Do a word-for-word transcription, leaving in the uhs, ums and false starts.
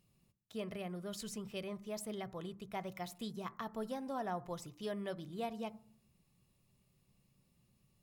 quien reanudó sus injerencias en la política de Castilla apoyando a la oposición nobiliaria